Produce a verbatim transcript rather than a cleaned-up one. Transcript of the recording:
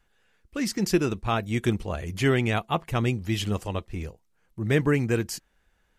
Please consider the part you can play during our upcoming Visionathon appeal, remembering that it's